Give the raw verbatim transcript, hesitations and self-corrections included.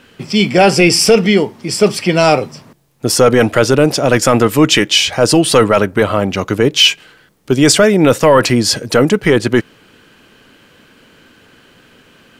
Ti gaze i Srbiju i srpski narod. The Serbian president, Aleksandar Vučić, has also rallied behind Djokovic, but the Australian authorities don't appear to be